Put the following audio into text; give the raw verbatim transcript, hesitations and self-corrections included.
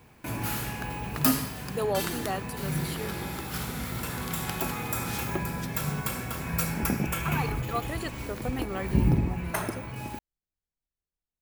The Walking Dead, tu já assistiu? Ai, eu acredito que eu também larguei no momento.